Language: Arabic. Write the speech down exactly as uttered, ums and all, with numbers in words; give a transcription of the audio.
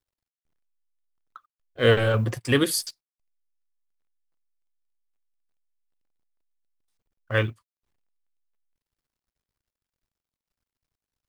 آه، بتتلبس؟ حلو.